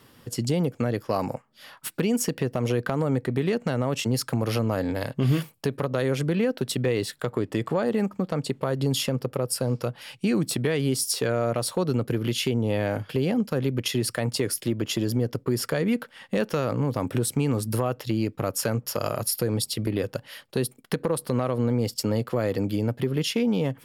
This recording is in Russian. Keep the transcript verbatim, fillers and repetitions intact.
денег на рекламу. В принципе, там же экономика билетная, она очень низкомаржинальная. Угу. Ты продаешь билет, у тебя есть какой-то эквайринг, ну там типа один с чем-то процента, и у тебя есть расходы на привлечение клиента либо через контекст, либо через метапоисковик. Это, ну там, плюс-минус два-три процента от стоимости билета. То есть ты просто на ровном месте на эквайринге и на привлечении